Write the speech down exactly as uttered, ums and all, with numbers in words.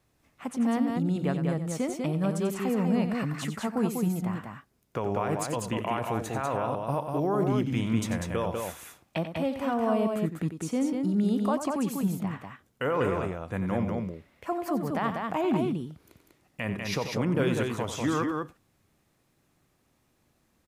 하지만 이미 몇몇은 에너지 사용을 감축하고 있습니다. The lights of the Eiffel Tower are already being turned off. 에펠타워의 불빛은 이미 꺼지고 있습니다. Earlier than normal. 평소보다 빨리. And shop windows across Europe